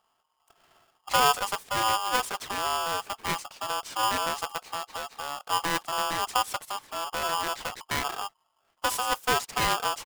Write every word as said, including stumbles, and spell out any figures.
This is the first year of